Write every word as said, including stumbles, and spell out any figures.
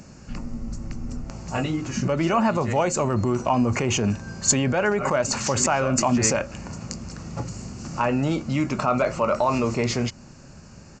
I need you to shoot. But we don't have a voiceover booth on location, so you better request for silence on the set. I need you to come back for the on location.